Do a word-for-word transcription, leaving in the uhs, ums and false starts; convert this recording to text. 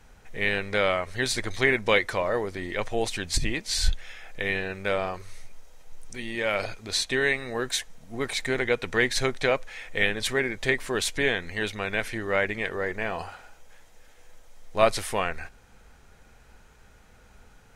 And uh, here's the completed bike car with the upholstered seats, and uh, the uh, the steering works works good. I got the brakes hooked up, and it's ready to take for a spin. Here's my nephew riding it right now. Lots of fun.